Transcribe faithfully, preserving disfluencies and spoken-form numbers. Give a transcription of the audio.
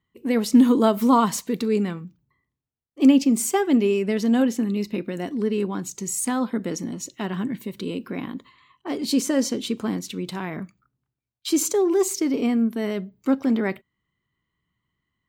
there was no love lost between them. In eighteen seventy, there's a notice in the newspaper that Lydia wants to sell her business at one hundred fifty-eight grand. Uh, she says that she plans to retire. She's still listed in the Brooklyn Directory.